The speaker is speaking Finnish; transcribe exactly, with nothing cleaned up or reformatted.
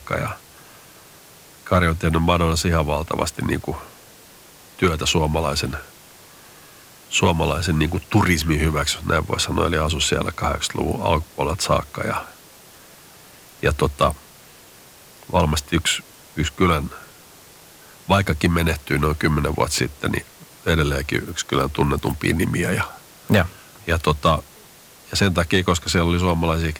ja Kari on tehnyt Madonnassa ihan valtavasti niin kuin työtä suomalaisen, suomalaisen niin kuin turismin hyväksi, näin voi sanoa, eli asui siellä kahdeksankymmentäluvun alkupuolelta saakka ja, ja tota, varmasti yksi, yksi kylän, vaikkakin menehtyi noin kymmenen vuotta sitten, niin edelleenkin yksi kylän tunnetumpia nimiä ja, ja. Ja, tota, ja sen takia, koska siellä oli suomalaisia